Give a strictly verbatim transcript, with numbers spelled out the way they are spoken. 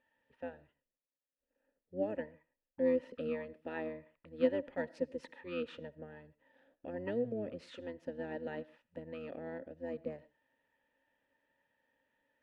five. Water, earth, air, and fire, and the other parts of this creation of mine, are no more instruments of thy life than they are of thy death.